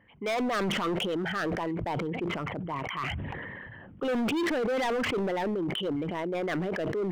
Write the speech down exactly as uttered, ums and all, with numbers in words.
แนะนำสองเข็มห่างกัน แปดถึงสิบสอง สัปดาห์ค่ะกลุ่มที่เคยได้รับวัคซีนมาแล้วหนึ่งเข็มนะคะแนะนำให้กระตุ้น